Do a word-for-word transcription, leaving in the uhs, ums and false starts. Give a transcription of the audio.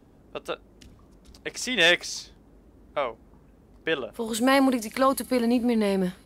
Wat de... Ik zie niks. Oh. Pillen. Volgens mij moet ik die klote pillen niet meer nemen.